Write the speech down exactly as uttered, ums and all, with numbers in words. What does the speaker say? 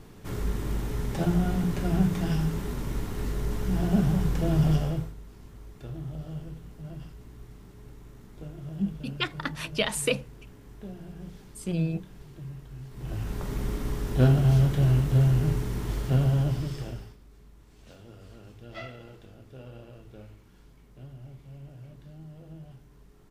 Ta ta ta ta ta. Ya sé. Sí.